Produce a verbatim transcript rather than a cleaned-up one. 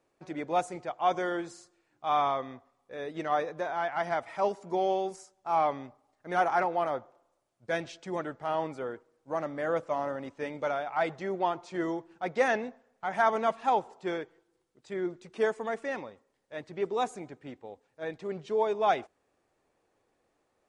to be a blessing to others. Um, uh, you know, I, I have health goals. Um, I mean, I, I don't want to bench two hundred pounds or run a marathon or anything, but I, I do want to, again, I have enough health to, to, to care for my family and to be a blessing to people and to enjoy life.